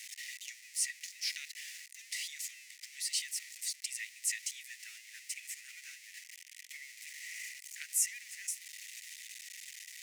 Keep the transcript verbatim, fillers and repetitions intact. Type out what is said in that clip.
Jugendzentrum statt. Und hiervon begrüße ich jetzt auch auf dieser Initiative Daniel am Telefon. Hallo Daniel. Hallo. Erzähl doch erst